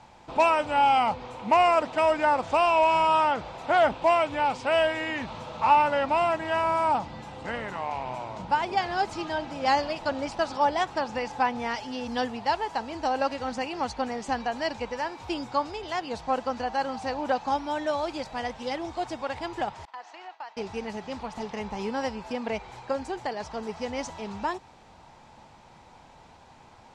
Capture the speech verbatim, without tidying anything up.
España, marca Oyarzábal, España seis, Alemania cero. Vaya noche inolvidable con estos golazos de España, y inolvidable también todo lo que conseguimos con el Santander, que te dan cinco mil labios por contratar un seguro. ¿Cómo lo oyes? Para alquilar un coche, por ejemplo. Así de fácil. Tienes de tiempo hasta el treinta y uno de diciembre. Consulta las condiciones en Banco.